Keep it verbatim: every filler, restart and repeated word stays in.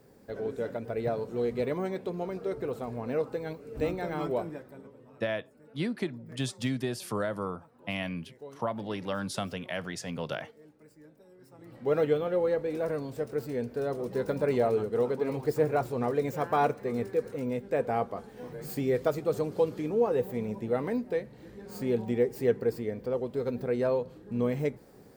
de alcantarillado. Lo que queremos en estos momentos es que los sanjuaneros tengan, tengan agua. That you could just do this forever and probably learn something every single day. Bueno, yo no le voy a pedir la renuncia al presidente de Acueducto y Alcantarillado. Yo creo que tenemos que ser razonables en esa parte, en, este, en esta etapa. Si esta situación continúa, definitivamente, si el, direct, si el presidente de Acueducto y Alcantarillado no es